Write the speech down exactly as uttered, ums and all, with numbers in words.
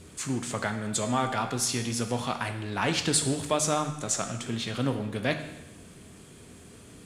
Flut vergangenen Sommer gab es hier diese Woche ein leichtes Hochwasser. Das hat natürlich Erinnerungen geweckt.